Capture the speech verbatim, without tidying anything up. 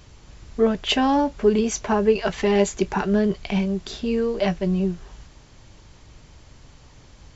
Rochor Police Public Affairs Department and Kew Avenue